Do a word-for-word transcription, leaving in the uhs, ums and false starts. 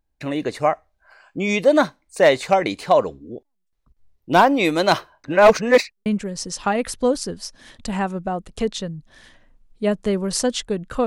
成了一个圈，女的呢在圈里跳着舞，男女们呢 dangerous is high explosives to have about the kitchen, yet they were such good cooks.